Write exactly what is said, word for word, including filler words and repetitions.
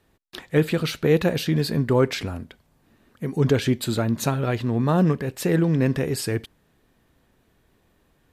Elf Jahre später erschien es in Deutschland. Im Unterschied zu seinen zahlreichen Romanen und Erzählungen nennt er es selbst